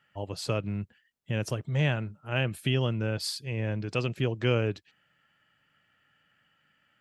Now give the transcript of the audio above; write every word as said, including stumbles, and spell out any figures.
all of a sudden. And it's like, man, I am feeling this and it doesn't feel good.